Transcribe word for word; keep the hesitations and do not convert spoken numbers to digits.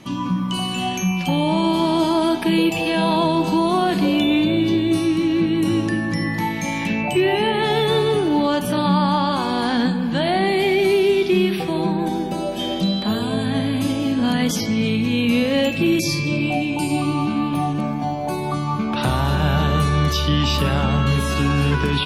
托给飘过的云，愿我赞美的风带来喜悦的心，弹起相思的